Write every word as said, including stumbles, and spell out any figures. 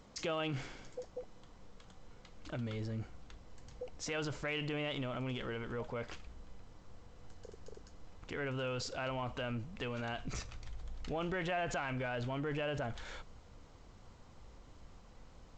It's going. Amazing. See, I was afraid of doing that. You know what? I'm going to get rid of it real quick. Get rid of those. I don't want them doing that. One bridge at a time, guys. One bridge at a time.